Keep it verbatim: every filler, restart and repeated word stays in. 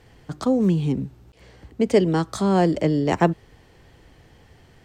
قومهم، مثل ما قال العبد